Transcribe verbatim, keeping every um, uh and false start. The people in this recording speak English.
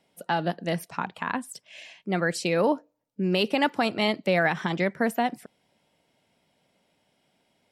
of this podcast. Number two, make an appointment. They are one hundred percent free.